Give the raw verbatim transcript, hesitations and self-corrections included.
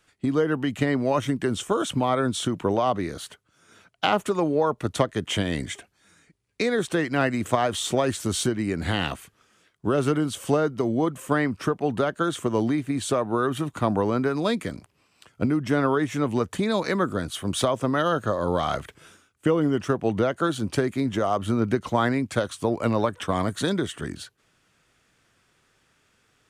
He later became Washington's first modern super lobbyist. After the war, Pawtucket changed. Interstate ninety-five sliced the city in half. Residents fled the wood-framed triple-deckers for the leafy suburbs of Cumberland and Lincoln. A new generation of Latino immigrants from South America arrived, filling the triple-deckers and taking jobs in the declining textile and electronics industries.